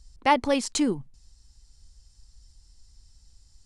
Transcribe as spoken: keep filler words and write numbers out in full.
Bad place two.